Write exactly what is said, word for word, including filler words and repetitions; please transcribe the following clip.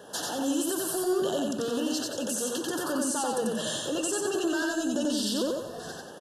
En hij is de Food and Beverage Executive Consultant. En ik zit met die man en ik denk, joh,